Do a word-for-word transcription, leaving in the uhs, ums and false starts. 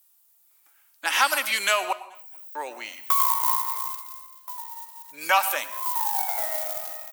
Now, how many of you know what grow weed? Nothing.